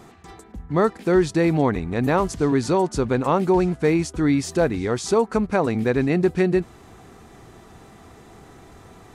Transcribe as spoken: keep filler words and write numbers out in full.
Merck Thursday morning announced the results of an ongoing phase three study are so compelling that an independent